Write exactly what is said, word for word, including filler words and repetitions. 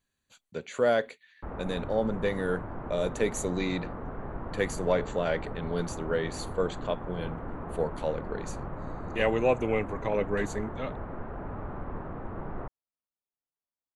the track, and then Allmendinger uh, takes the lead, takes the white flag, and wins the race. First Cup win for Kaulig Racing. Yeah, we love the win for Kaulig Racing. Uh,